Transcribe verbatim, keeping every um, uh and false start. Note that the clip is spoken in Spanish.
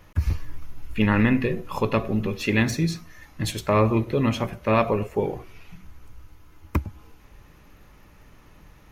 Finalmente, J. chilensis en su estado adulto no es afectada por el fuego.